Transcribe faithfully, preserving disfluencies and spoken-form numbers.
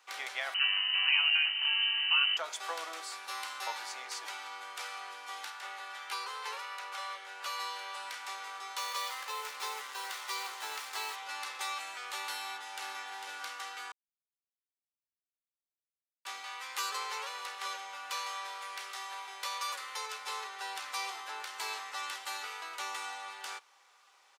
Thank you again. Chuck's Produce. Hope to see you soon.